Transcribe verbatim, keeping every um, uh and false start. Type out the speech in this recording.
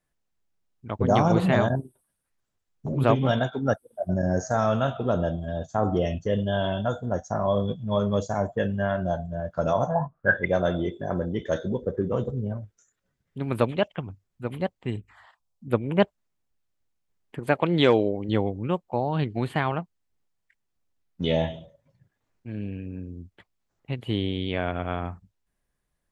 Nó Thì có nhiều đó ngôi đúng rồi, sao cũng giống. nhưng mà nó cũng là nền ờ, sao, nó cũng là nền ờ, sao vàng trên ờ, nó cũng là sao, ngôi ngôi sao trên ờ, nền ờ, cờ đỏ đó. Nên thì ra là Việt Nam mình với cờ Trung Quốc là tương đối giống nhau. Nhưng mà giống nhất cơ mà. Giống nhất thì giống nhất, thực ra có nhiều nhiều nước có hình ngôi sao lắm. Dạ. Ừm, thế thì ờ,